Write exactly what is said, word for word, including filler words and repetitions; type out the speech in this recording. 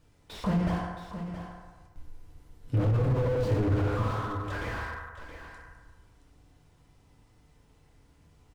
聞こえた聞こえた呪いの全部